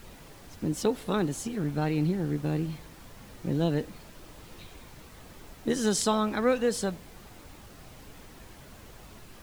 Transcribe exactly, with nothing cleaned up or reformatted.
It's been so fun to see everybody and hear everybody. We love it. This is a song, I wrote this a